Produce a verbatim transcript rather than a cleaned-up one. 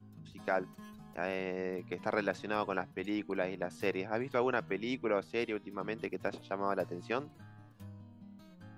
musical eh, que está relacionado con las películas y las series. ¿Has visto alguna película o serie últimamente que te haya llamado la atención?